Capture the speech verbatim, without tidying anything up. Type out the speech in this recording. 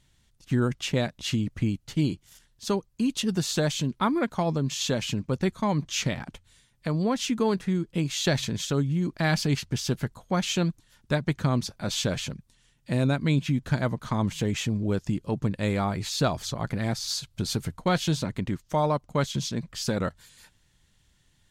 your Chat G P T. So each of the sessions, I'm going to call them sessions, but they call them chat. And once you go into a session, so you ask a specific question, that becomes a session. And that means you have a conversation with the OpenAI itself. So I can ask specific questions, I can do follow-up questions, et cetera.